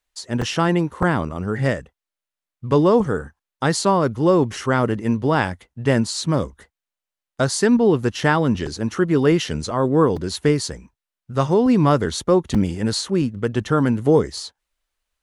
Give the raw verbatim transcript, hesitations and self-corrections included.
and a shining crown on her head. Below her, I saw a globe shrouded in black, dense smoke. A symbol of the challenges and tribulations our world is facing. The Holy Mother spoke to me in a sweet but determined voice.